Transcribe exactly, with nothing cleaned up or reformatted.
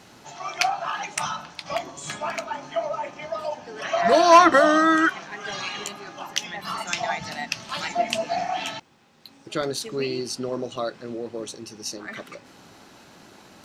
Norbert! We're trying to squeeze Normal Heart and Warhorse into the same couplet.